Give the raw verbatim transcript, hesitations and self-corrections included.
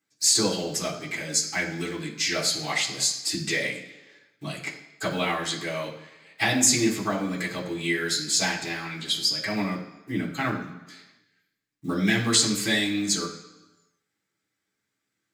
still holds up because I literally just watched this today, like a couple hours ago. Hadn't seen it for probably like a couple years and sat down and just was like, I want to, you know, kind of remember some things or